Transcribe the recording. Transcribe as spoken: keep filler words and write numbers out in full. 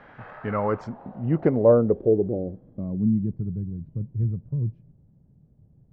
You know, it's you can learn to pull the ball uh, when you get to the big leagues, but his approach